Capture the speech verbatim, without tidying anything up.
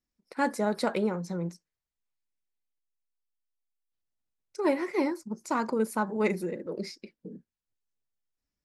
它只要叫营养三明治。对，它看起来像什么炸过的 Subway 之类的东西。